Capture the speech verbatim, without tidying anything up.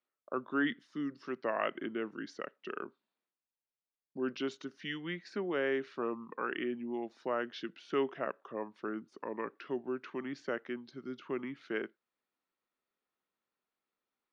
are great food for thought in every sector. We're just a few weeks away from our annual flagship SOCAP conference on October twenty-second to the twenty-fifth.